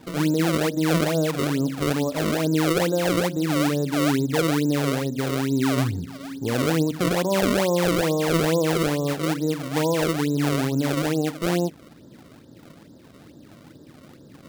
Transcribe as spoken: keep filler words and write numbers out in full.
من هذا القرآن ولا الذي بين يديه ولو ترى إذ الظالمون موقوفون